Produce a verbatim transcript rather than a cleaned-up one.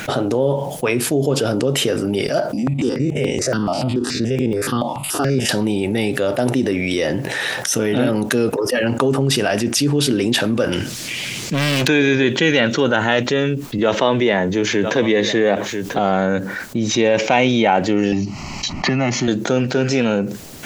很多回复或者很多帖子你呃你点一点一下，马上就直接给你翻翻译成你那个当地的语言，所以让各个国家人沟通起来就几乎是零成本。嗯，对对对，这点做的还真比较方便，就是特别是呃一些翻译啊，就是真的是增增进了